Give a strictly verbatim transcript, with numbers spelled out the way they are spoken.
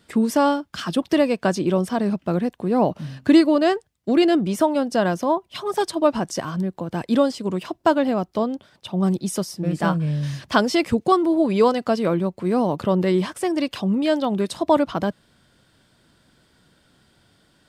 교사 가족들에게까지 이런 살해 협박을 했고요. 음. 그리고는 우리는 미성년자라서 형사처벌 받지 않을 거다. 이런 식으로 협박을 해왔던 정황이 있었습니다. 세상에. 당시에 교권보호위원회까지 열렸고요. 그런데 이 학생들이 경미한 정도의 처벌을 받았